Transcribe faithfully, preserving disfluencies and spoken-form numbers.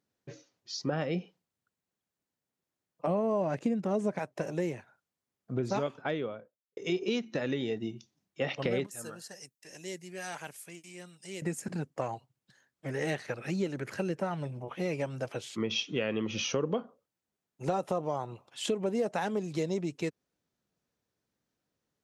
اسمها ايه؟ اه اكيد انت قصدك على التقليه. بالظبط ايوه. ايه ايه التقليه دي؟ ايه حكايتها؟ بص يا باشا، التقليه دي بقى حرفيا هي دي سر الطعم من الاخر، هي اللي بتخلي طعم الملوخيه جامده فشخ. مش يعني مش الشوربه؟ لا طبعا الشوربه دي عامل جانبي كده.